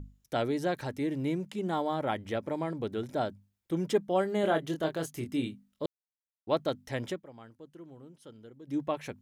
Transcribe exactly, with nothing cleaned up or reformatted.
दस्तावेजाखातीर नेमकीं नांवां राज्याप्रमाण बदलतात, तुमचें पोरणे राज्य ताका स्थिती, वा तथ्यांचें प्रमाणपत्र म्हुणून संदर्भ दिवपाक शकता.